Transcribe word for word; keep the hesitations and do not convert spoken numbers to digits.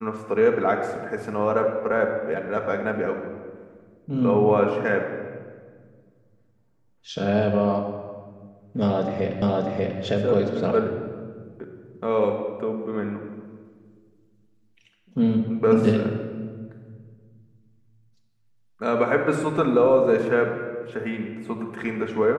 نفس الطريقة بالعكس، بحس ان هو راب راب يعني راب اجنبي قوي، اللي امم هو شهاب. شاب اه اه دي حقيقة اه دي حقيقة شاب شهاب كويس بالنسبة لي بصراحة. اه توب منه. امم بس يعني انا بحب الصوت اللي هو زي شهاب شاهين، الصوت التخين ده شوية.